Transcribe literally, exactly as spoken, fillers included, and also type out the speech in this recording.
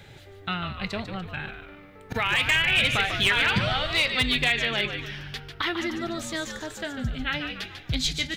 Um, I don't love that. Fry Guy is a hero? I love it when you guys are like, I was in Little Sales Custom, and I and she did the